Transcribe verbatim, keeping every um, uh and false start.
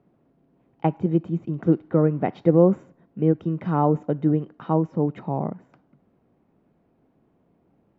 Activities include growing vegetables, milking cows or doing household chores.